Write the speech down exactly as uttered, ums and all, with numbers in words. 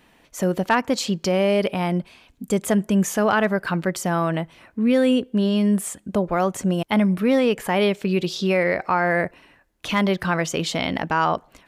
So the fact that she did and did something so out of her comfort zone really means the world to me. And I'm really excited for you to hear our candid conversation about